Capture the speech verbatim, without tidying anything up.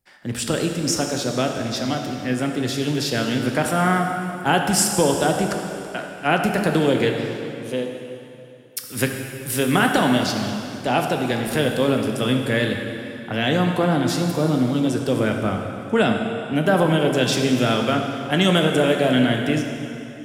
אני פשוט ראיתי משחק השבת, אני שמעתי, האזנתי לשירים ושערים, וככה אהדתי ספורט, אהדתי, אהדתי את הכדורגל, ו, ו, ומה אתה אומר שם? התאהבת בגלל נבחרת הולנד ודברים כאלה. הרי היום כל האנשים, כל הזמן אומרים איזה טוב היה פעם. כולם. נדב אומר את זה על שבעים וארבע, אני אומר את זה הרגע על ה-תשעים.